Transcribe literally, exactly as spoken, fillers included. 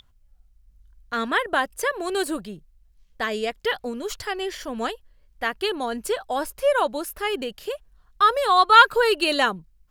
আমার বাচ্চা মনোযোগী, তাই একটা অনুষ্ঠানের সময় তাকে মঞ্চে অস্থির অবস্থায় দেখে আমি অবাক হয়ে গেলাম!